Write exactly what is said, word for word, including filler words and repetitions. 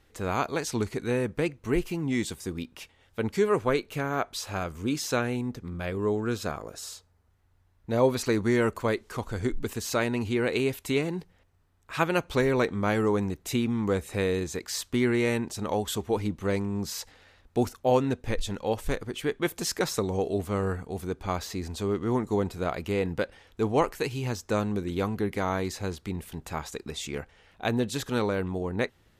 To that, let's look at the big breaking news of the week. Vancouver Whitecaps have re-signed Mauro Rosales. Now obviously we're quite cock-a-hoop with the signing here at A F T N. Having a player like Mauro in the team with his experience and also what he brings both on the pitch and off it, which we've discussed a lot over, over the past season, so we won't go into that again, but the work that he has done with the younger guys has been fantastic this year, and they're just going to learn more. Nick,